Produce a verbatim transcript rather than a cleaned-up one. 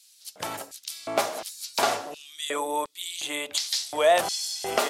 O meu objetivo é